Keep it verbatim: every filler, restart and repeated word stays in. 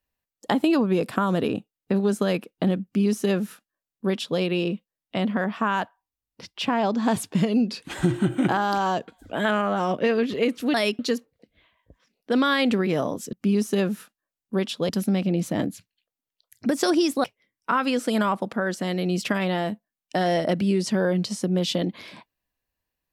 I think it would be a comedy. It was like an abusive rich lady and her hot child husband. uh, I don't know. It was, it's like just the mind reels. Abusive rich lady doesn't make any sense. But so he's like obviously an awful person and he's trying to uh, abuse her into submission.